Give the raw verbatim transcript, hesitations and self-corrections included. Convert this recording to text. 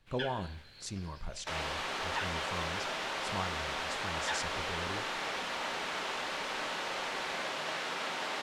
Go on, Signor Pastrana, continued Franz, smiling at his friend's susceptibility.